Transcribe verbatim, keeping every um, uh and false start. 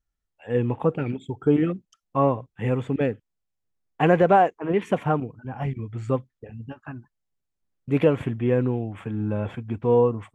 آه، مقاطع موسيقيه. اه هي رسومات. انا ده بقى انا نفسي افهمه، انا ايوه بالظبط يعني ده كان. دي كان في البيانو وفي ال- في الجيتار